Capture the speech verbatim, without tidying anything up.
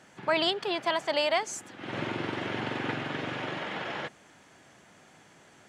Marlene, can you tell us the latest?